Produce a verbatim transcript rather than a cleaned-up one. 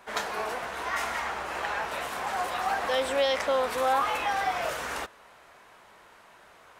Those are really cool as well.